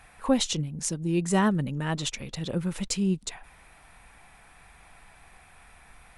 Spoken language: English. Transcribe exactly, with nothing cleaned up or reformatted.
Questionings of the examining magistrate had over-fatigued her.